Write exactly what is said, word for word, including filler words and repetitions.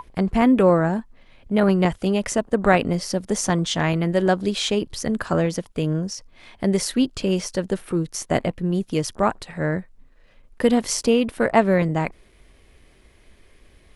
And Pandora, knowing nothing except the brightness of the sunshine and the lovely shapes and colors of things, and the sweet taste of the fruits that Epimetheus brought to her, could have stayed forever in that